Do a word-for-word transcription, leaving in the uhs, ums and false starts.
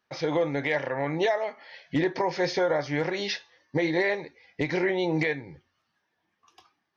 la Seconde Guerre mondiale, il est professeur à Zurich, Meilen et Grüningen.